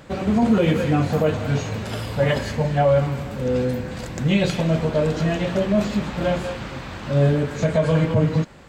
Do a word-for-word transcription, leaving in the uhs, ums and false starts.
Żeby w ogóle je finansować, gdyż, tak jak wspomniałem, nie jest to metoda leczenia niepłodności wbrew przekazowi politycznemu.